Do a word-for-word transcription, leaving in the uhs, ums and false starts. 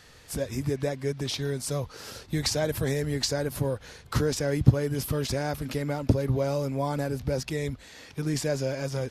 That he did that good this year, and so you're excited for him. You're excited for Chris, how he played this first half and came out and played well. And Juan had his best game, at least as a as a